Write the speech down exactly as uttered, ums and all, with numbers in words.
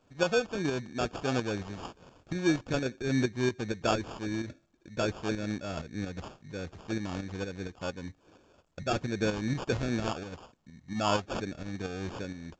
the hopefully they're not gonna go. He was kind of in the group of the Dicey, Dicey and, uh, you know, the, the stream miners, whatever they call them, back in the day. We used to hang out with Mark and Anders and